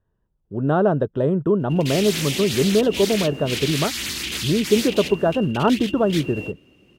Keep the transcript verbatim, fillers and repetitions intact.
உன்னால அந்த கிளையண்ட்டும் நம்ம மேனேஜ்மெண்ட்டும் என் மேல கோபமா இருக்காங்க தெரியுமா? நீ செஞ்ச தப்புக்காக நான் திட்டு வாங்கிட்டு இருக்கேன்.